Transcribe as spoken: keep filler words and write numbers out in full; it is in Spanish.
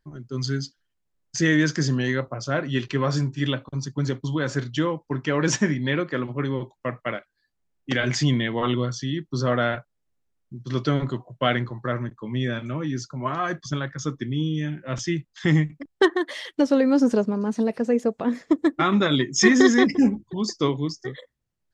¿no? Entonces, sí hay días que se me llega a pasar y el que va a sentir la consecuencia, pues voy a ser yo, porque ahora ese dinero que a lo mejor iba a ocupar para ir al cine o algo así, pues ahora pues lo tengo que ocupar en comprarme comida, ¿no? Y es como, ay, pues en la casa tenía, así. Nos volvimos nuestras mamás, en la casa hay sopa. Ándale, sí, sí, sí, justo, justo.